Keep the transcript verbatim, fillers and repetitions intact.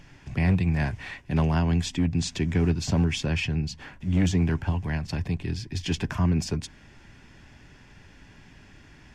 Expanding that and allowing students to go to the summer sessions using their Pell Grants, I think, is, is just a common sense